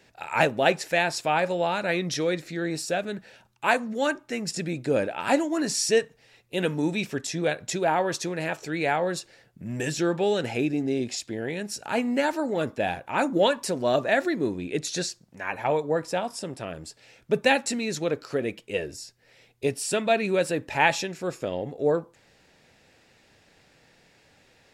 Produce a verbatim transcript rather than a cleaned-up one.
I liked Fast Five a lot. I enjoyed Furious Seven. I want things to be good. I don't want to sit in a movie for two two hours, two and a half, three hours, miserable and hating the experience. I never want that. I want to love every movie. It's just not how it works out sometimes. But that to me is what a critic is. It's somebody who has a passion for film, or